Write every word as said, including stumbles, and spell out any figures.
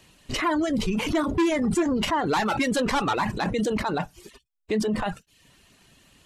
看问题要辩证看，来嘛，辩证看吧，来来辩证看，来辩证看。